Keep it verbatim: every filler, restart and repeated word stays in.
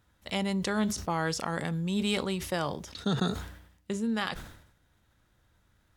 and endurance bars are immediately filled. Isn't that